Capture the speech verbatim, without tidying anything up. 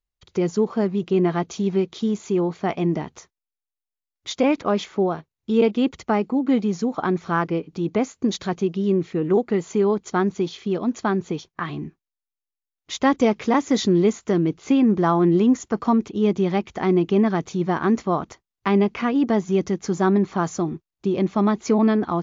der Suche wie generative Key S E O verändert. Stellt euch vor, ihr gebt bei Google die Suchanfrage "Die besten Strategien für Local S E O zwanzig vierundzwanzig" ein. Statt der klassischen Liste mit zehn blauen Links bekommt ihr direkt eine generative Antwort, eine K I-basierte Zusammenfassung, die Informationen aus